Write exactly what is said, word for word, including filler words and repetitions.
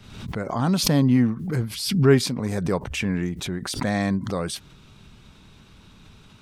But I understand you have recently had the opportunity to expand those